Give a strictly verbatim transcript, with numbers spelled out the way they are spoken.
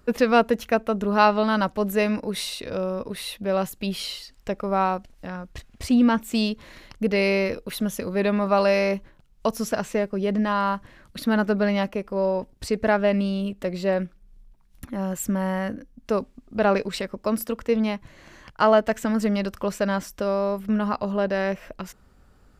Třeba teďka ta druhá vlna na podzim už, uh, už byla spíš taková uh, přijímací, kdy už jsme si uvědomovali, o co se asi jako jedná, už jsme na to byli nějak jako připravení, takže uh, jsme to brali už jako konstruktivně, ale tak samozřejmě dotklo se nás to v mnoha ohledech.